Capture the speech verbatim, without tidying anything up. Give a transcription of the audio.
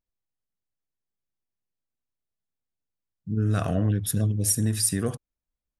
لا عمري بصراحة، بس نفسي رحت